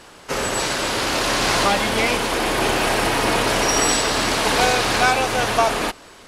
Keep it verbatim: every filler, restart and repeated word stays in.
Marinhei. Cara,